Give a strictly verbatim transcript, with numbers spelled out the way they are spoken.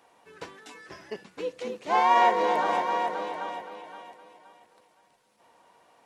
We can carry on.